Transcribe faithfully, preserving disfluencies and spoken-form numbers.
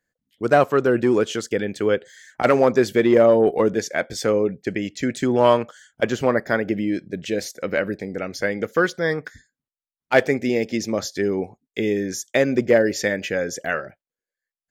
without further ado, let's just get into it. I don't want this video or this episode to be too, too long. I just want to kind of give you the gist of everything that I'm saying. The first thing I think the Yankees must do is end the Gary Sanchez era.